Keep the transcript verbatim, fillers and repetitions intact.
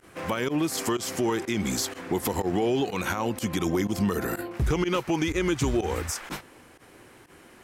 Viola's first four Emmys were for her role on How to Get Away with Murder. Coming up on the Image Awards,